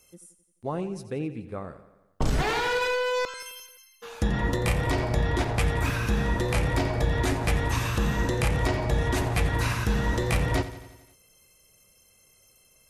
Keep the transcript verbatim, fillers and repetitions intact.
Wise baby Gara.